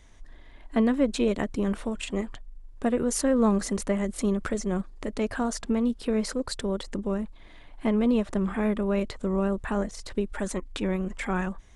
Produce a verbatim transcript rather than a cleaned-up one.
and never jeered at the unfortunate, but it was so long since they had seen a prisoner that they cast many curious looks towards the boy, and many of them hurried away to the royal palace to be present during the trial.